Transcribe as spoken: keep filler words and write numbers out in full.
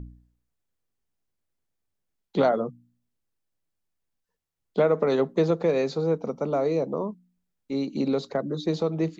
Claro, claro, pero yo pienso que de eso se trata la vida, ¿no? Y, y los cambios sí son difíciles.